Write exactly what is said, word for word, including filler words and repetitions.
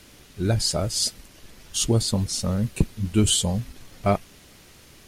Lassas, soixante-cinq, deux cents A.